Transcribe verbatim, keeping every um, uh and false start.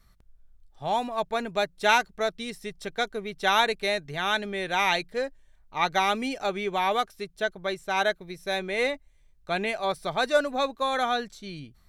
हम अपन बच्चाक प्रति शिक्षकक विचारकेँ ध्यानमे राखि आगामी अभिभावक शिक्षक बैसारक विषयमे कने असहज अनुभव कऽ रहल छी।